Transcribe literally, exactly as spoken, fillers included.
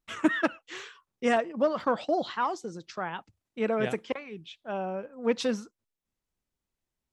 Yeah. Well, her whole house is a trap. You know, it's yeah. a cage, uh, which is